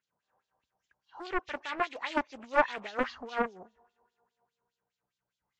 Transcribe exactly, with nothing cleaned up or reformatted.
Huruf pertama di ayat kedua adalah wawu.